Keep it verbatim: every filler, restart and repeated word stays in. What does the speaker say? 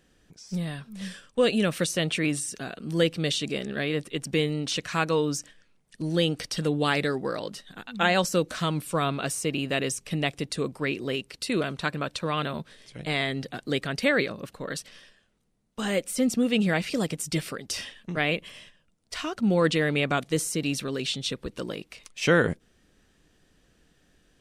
Yeah. Well, you know, for centuries, uh, Lake Michigan, right? It, it's been Chicago's link to the wider world. Mm-hmm. I also come from a city that is connected to a Great Lake, too. I'm talking about Toronto right. and uh, Lake Ontario, of course. But since moving here, I feel like it's different, mm-hmm. right? Talk more, Jeremy, about this city's relationship with the lake. Sure.